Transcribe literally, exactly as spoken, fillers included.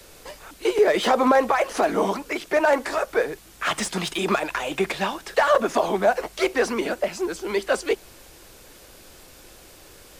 Hier, ich habe mein Bein verloren. Ich bin ein Krüppel. Hattest du nicht eben ein Ei geklaut? Darbe vor Hunger. Gib es mir. Essen ist für mich das Wichtigste.